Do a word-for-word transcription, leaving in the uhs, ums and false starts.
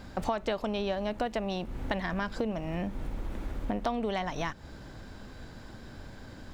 พอเจอคนเยอะๆงั้นก็จะมีปัญหามากขึ้นเหมือนมันต้องดูแลหลายอย่าง